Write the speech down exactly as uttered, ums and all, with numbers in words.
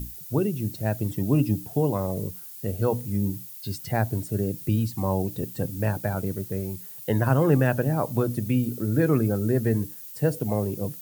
What did you tap into? What did you pull on to help you just tap into that beast mode to, to map out everything? And not only map it out, but to be literally a living testimony of